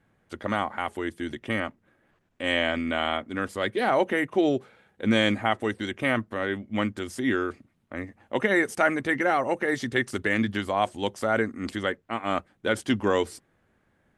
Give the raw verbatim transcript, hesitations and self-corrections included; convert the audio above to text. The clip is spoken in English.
to come out halfway through the camp. And uh, the nurse was like, yeah, okay, cool. And then halfway through the camp, I went to see her. I, okay, it's time to take it out. Okay, she takes the bandages off, looks at it, and she's like, uh-uh, that's too gross.